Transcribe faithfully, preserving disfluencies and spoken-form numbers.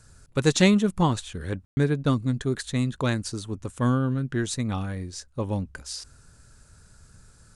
But the change of posture had permitted Duncan to exchange glances with the firm and piercing eyes of Uncas.